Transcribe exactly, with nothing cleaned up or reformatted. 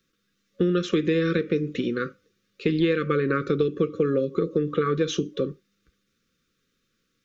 Una sua idea repentina, che gli era balenata dopo il colloquio con Claudia Sutton.